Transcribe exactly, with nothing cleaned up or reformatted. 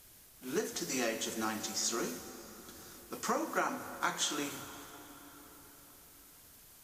lived to the age of ninety-three. The programme actually